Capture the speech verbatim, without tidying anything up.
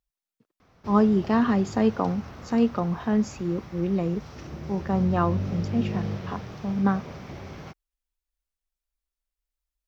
我依家喺西貢西貢鄉事會里，附近有停車場泊車嗎